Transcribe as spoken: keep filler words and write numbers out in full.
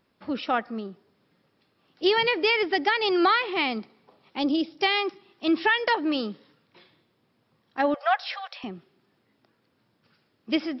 who shot me. Even if there is a gun in my hand and he stands in front of me, I would not shoot him. This is